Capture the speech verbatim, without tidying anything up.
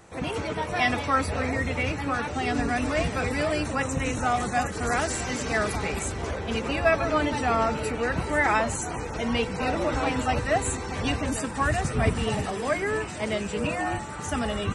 And of course, we're here today for Play on the Runway, but really what today is all about for us is aerospace. And if you ever want a job to work for us and make beautiful planes like this, you can support us by being a lawyer, an engineer, someone in